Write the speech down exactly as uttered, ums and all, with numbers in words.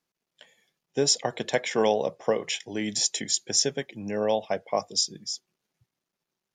This architectural approach leads to specific neural hypotheses.